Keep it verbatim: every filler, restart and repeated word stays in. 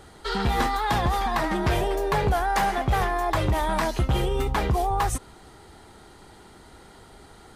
Ningning ng mga talay nakikita ko.